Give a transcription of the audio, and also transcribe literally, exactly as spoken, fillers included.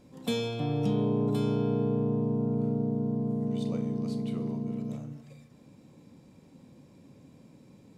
Just let you listen to a little bit of that.